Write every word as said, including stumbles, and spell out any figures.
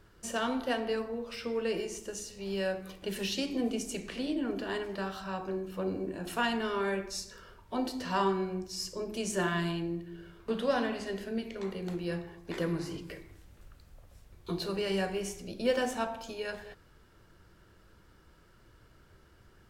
Interessant an der Hochschule ist, dass wir die verschiedenen Disziplinen unter einem Dach haben, von Fine Arts und Tanz und Design, Kulturanalyse und Vermittlung, und eben wir mit der Musik. Und so wie ihr ja wisst, wie ihr das habt hier,